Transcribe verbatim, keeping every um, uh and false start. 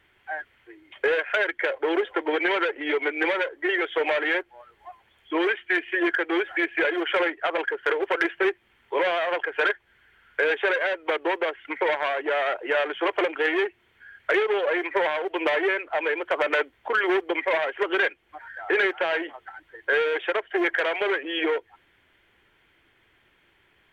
ee xeerka dhowrista gobonimada iyo midnimada geyga Soomaaliyeed dooristiisa iyo ka dooristiisa ayuu shalay hadalka sare u fadhiistay golaha hadalka sare ee shalay aad ba doodaas muxuu ahaa yaa yaa la soo falanqeeyay ayadoo ay muxuu ahaa u bandaayeen ama ay mataqaanaa kulligood muxuu ahaa isla qireen inay tahay ee sharafta iyo karaamada iyo